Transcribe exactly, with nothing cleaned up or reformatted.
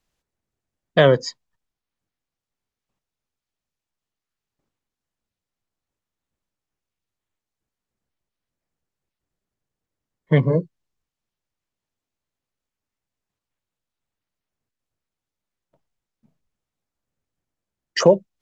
Evet. Hı hı. Çok